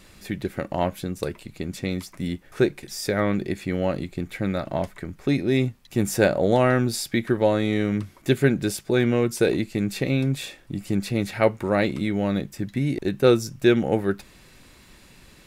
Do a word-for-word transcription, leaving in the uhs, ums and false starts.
through different options. Like you can change the click sound if you want. You can turn that off completely. You can set alarms, speaker volume, different display modes that you can change. You can change how bright you want it to be. It does dim over time.